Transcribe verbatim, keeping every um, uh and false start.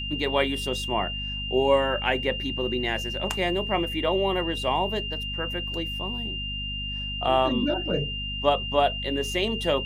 get why you're so smart. Or I get people to be nasty. I say, okay, no problem. If you don't want to resolve it, that's perfectly fine. Um, exactly. But but in the same token,